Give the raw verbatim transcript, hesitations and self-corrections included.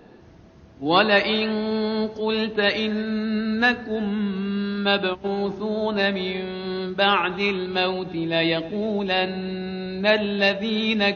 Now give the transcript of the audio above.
ولئن قلت إنكم مبعوثون من بعد الموت ليقولن الذين